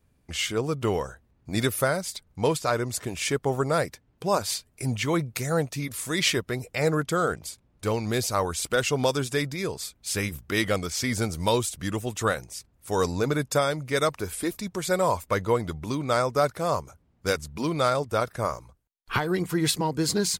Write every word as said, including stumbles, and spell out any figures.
Shill Adore. Need it fast? Most items can ship overnight. Plus, enjoy guaranteed free shipping and returns. Don't miss our special Mother's Day deals. Save big on the season's most beautiful trends. For a limited time, get up to fifty percent off by going to Blue Nile dot com. That's Blue Nile dot com. Hiring for your small business?